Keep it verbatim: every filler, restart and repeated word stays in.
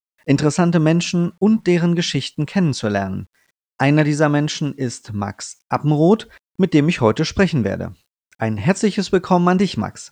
interessante Menschen und deren Geschichten kennenzulernen. Einer dieser Menschen ist Max Appenroth, mit dem ich heute sprechen werde. Ein herzliches Willkommen an dich, Max.